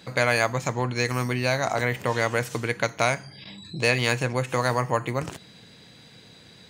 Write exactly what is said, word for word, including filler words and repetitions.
पहला यहाँ पर सपोर्ट देखने को मिल जाएगा। अगर स्टॉक यहाँ पर इसको ब्रेक करता है देन यहाँ से हमको स्टॉक है वन फोर्टी वन